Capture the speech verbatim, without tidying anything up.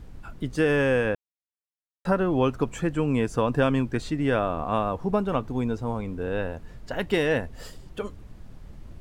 이제 카타르 월드컵 최종 예선 대한민국 대 시리아 아, 후반전 앞두고 있는 상황인데 짧게 좀